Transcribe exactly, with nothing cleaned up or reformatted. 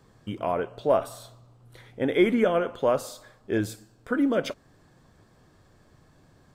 Audit Plus. And A D Audit Plus is pretty much